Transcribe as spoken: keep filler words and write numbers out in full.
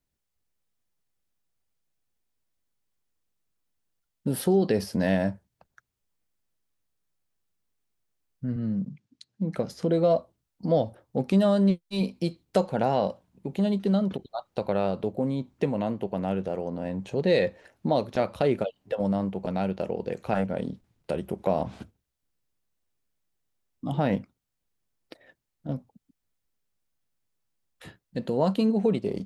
そうですね。うん。なんかそれが、もう沖縄に行ったから、沖縄に行ってなんとかなったから、どこに行ってもなんとかなるだろうの延長で、まあじゃあ海外行ってもなんとかなるだろうで、海外行ったりとか、はい。あえっと、ワーキングホリデー